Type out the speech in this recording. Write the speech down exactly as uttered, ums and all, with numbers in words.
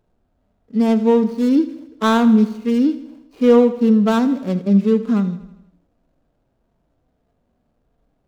Navroji R. Mistri, Cheo Kim Ban, and Andrew Phang.